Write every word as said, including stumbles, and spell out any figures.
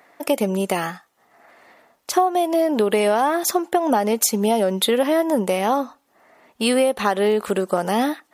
하게 됩니다. 처음에는 노래와 손뼉만을 치며 연주를 하였는데요. 이후에 발을 구르거나